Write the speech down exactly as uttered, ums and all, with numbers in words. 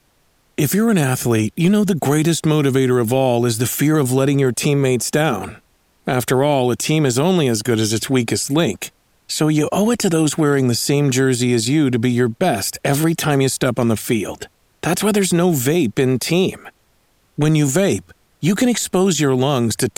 If you're an athlete, you know the greatest motivator of all is the fear of letting your teammates down. After all, a team is only as good as its weakest link. So you owe it to those wearing the same jersey as you to be your best every time you step on the field. That's why there's no vape in team. When you vape, you can expose your lungs to